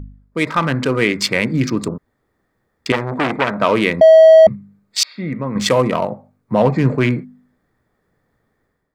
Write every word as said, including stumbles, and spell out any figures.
为他们这位前艺术总监桂冠导演戏梦逍遥、毛俊辉